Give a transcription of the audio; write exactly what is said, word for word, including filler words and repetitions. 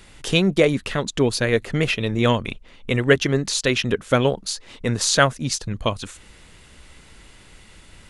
King gave Count d'Orsay a commission in the army, in a regiment stationed at Valence, in the southeastern part of